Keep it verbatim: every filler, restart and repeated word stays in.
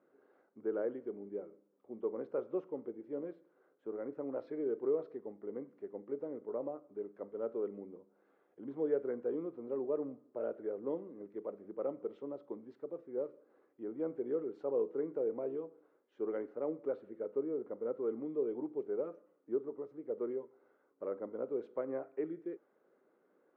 de la élite mundial. Junto con estas dos competiciones se organizan una serie de pruebas que, que completan el programa del Campeonato del Mundo. El mismo día treinta y uno tendrá lugar un paratriatlón en el que participarán personas con discapacidad y el día anterior, el sábado treinta de mayo, se organizará un clasificatorio del Campeonato del Mundo de grupos de edad y otro clasificatorio para el Campeonato de España élite.